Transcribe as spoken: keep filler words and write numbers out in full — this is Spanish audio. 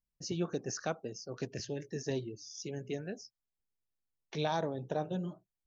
sencillo que te escapes o que te sueltes de ellos, ¿sí me entiendes? Claro, entrando en un,